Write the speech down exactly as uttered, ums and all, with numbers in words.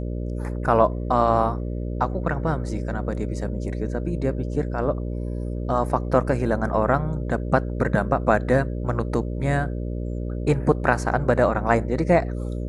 kalau uh, aku kurang paham sih kenapa dia bisa mikir gitu, tapi dia pikir kalau uh, faktor kehilangan orang dapat berdampak pada menutupnya input perasaan pada orang lain. Jadi kayak